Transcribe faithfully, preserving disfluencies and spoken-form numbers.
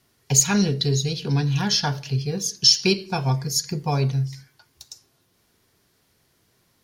Es handelte sich um ein herrschaftliches spätbarockes Gebäude.